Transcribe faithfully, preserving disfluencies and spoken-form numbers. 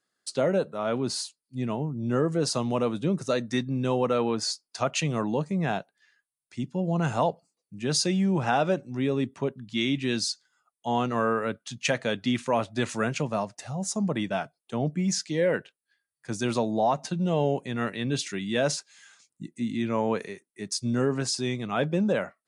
start it, I was, you know, nervous on what I was doing because I didn't know what I was touching or looking at. People want to help. Just so you haven't really put gauges on or uh, to check a defrost differential valve, tell somebody that. Don't be scared, because there's a lot to know in our industry. Yes, you, you know, it, it's nervousing, and I've been there.